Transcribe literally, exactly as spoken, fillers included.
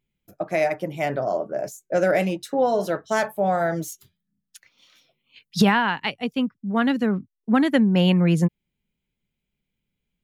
okay, I can handle all of this? Are there any tools or platforms? Yeah, I, I think one of the one of the main reasons